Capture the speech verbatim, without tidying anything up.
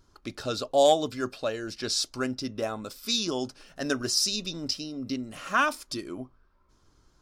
because all of your players just sprinted down the field and the receiving team didn't have to,